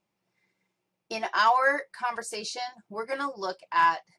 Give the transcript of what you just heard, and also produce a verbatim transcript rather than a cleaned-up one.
In our conversation, we're going to look at